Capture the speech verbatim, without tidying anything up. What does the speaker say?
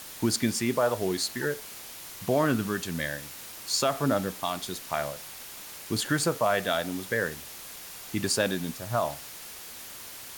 who was conceived by the Holy Spirit, born of the Virgin Mary, suffered under Pontius Pilate, was crucified, died, and was buried. He descended into hell.